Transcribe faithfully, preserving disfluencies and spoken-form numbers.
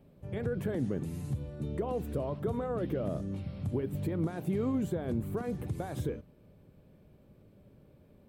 Entertainment. Golf Talk America with Tim Matthews and Frank Bassett.